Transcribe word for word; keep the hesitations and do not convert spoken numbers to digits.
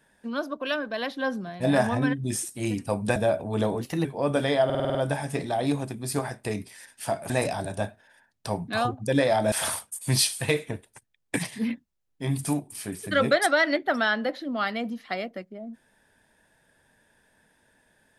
المناسبة كلها ما يبقاش لازمة يعني، انا المهم إن هلبس ايه؟ طب ده ده ولو قلت لك اه ده لايق على ده، هتقلعيه وهتلبسي واحد تاني فلايق على ده. طب هو اه. ده لايق على مش فاهم. انتوا في في ربنا اللبس. بقى ان انت ما عندكش المعاناة دي في حياتك يعني.